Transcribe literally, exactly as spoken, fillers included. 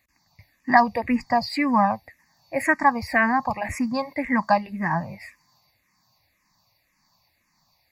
La autopista Seward es atravesada por las siguientes localidades.